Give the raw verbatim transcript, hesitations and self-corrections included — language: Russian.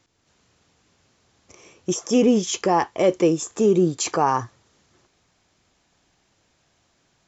истеричка это истеричка